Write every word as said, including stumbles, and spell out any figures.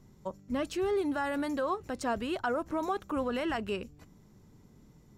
Natural environment do pachabi aro promote kurobole lage.